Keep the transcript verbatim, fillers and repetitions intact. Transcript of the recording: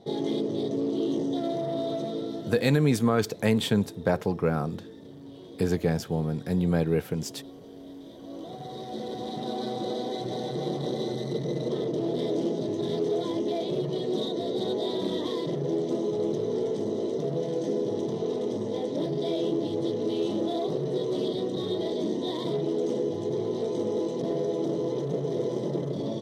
The enemy's most ancient battleground is against women, and you made reference to.